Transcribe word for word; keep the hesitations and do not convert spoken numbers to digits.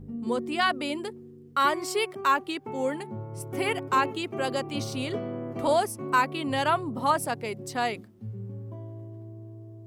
मोतियाबिंद आंशिक आकि पूर्ण, स्थिर आकि प्रगतिशील, ठोस आकि नरम भऽ सकैत छैक।